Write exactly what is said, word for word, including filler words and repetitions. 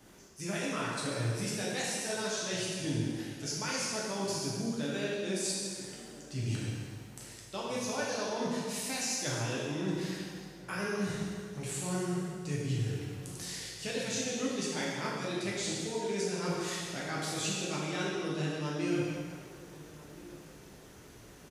Sie war immer aktuell. Sie ist der Bestseller schlechthin. Das meistverkaufte Buch der Welt ist die Bibel. Darum geht es heute darum, festgehalten an und von der Bibel. Ich hatte verschiedene Möglichkeiten gehabt, wenn ich den Text schon vorgelesen habe. Da gab es verschiedene Varianten und dann hätte man mir